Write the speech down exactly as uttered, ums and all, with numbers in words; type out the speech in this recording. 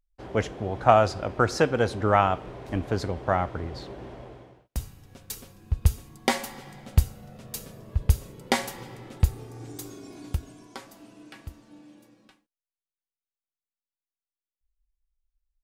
which will cause a precipitous drop in physical properties.